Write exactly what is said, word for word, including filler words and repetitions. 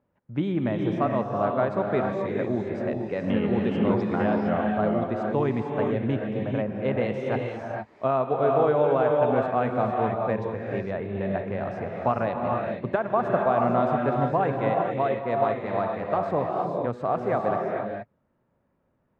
viimein se sanottava, joka ei sopinut siihen uutishetkeen, sen uutistoimittajan tai uutistoimittajien mikkimeren edessä. Uh, voi, voi olla, että myös aika on tuonut perspektiiviä, ihminen näkee asiat paremmin. Mutta tämän vastapainona on sitten semmoinen vaikea, vaikea, vaikea, vaikea taso, jossa asia on vielä